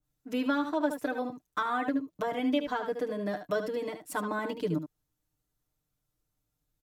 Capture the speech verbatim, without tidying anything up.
വിവാഹവസ്ത്രവും ആടും വരന്റെ ഭാഗത്തു നിന്ന് വധുവിന് സമ്മാനിക്കുന്നു.